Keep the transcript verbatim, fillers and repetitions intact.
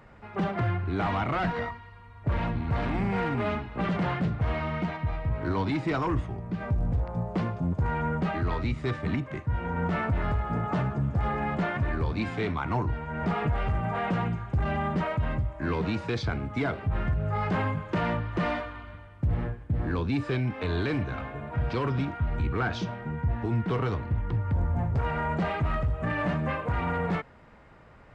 La barraca. Mm. Lo dice Adolfo. Lo dice Felipe. Lo dice Manolo. Lo dice Santiago. Lo dicen el Lenda, Jordi y Blas. Punto redondo.